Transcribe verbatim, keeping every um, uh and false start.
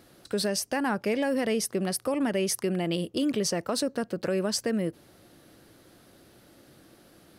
keskustes täna kella üheteistkümnest kolmeteistkümneni Inglise kasutatud rõivaste müük.